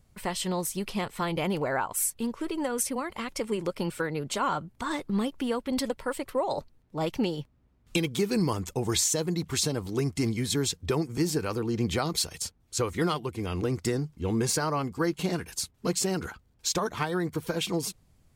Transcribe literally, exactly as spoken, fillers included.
Professionals you can't find anywhere else, including those who aren't actively looking for a new job, but might be open to the perfect role, like me. In a given month, over seventy percent of LinkedIn users don't visit other leading job sites. So if you're not looking on LinkedIn, you'll miss out on great candidates, like Sandra. Start hiring professionals